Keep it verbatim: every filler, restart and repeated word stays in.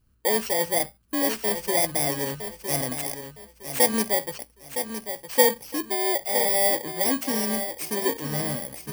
Submitted. So people uh, wanting to learn.